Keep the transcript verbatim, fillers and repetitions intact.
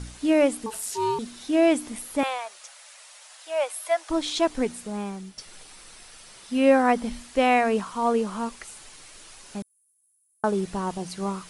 Here is the sea, here is the sand, here is simple shepherd's land. Here are the fairy hollyhocks and Ali Baba's rock.